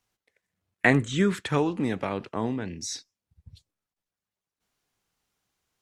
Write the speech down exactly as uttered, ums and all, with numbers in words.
And you've told me about omens.